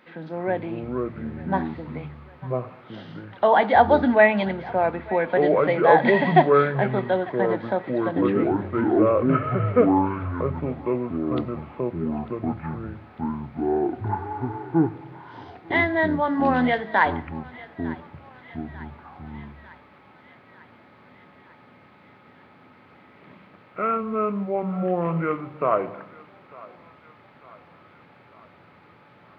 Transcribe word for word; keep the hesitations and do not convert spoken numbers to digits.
Already, already massively. Massively. Oh, I, d I wasn't wearing any mascara before, if I didn't oh, say I, that. I wasn't wearing I thought that was kind of self-explanatory. I thought that was kind of self-explanatory. And then one more on the other side. And then one more on the other side.